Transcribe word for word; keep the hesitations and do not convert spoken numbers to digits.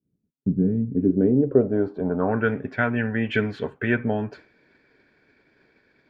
Today it is mainly produced in the northern Italian regions of Piedmont.